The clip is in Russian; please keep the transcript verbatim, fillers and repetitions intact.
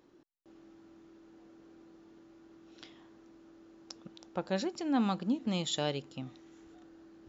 покажите нам магнитные шарики